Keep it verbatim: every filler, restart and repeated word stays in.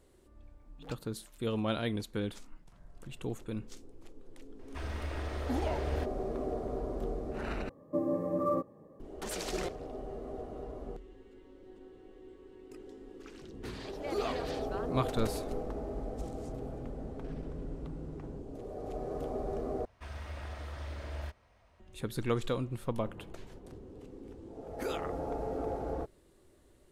Ich dachte, es wäre mein eigenes Bild, weil ich doof bin. Mach das. Ich habe sie, glaube ich, da unten verbuggt.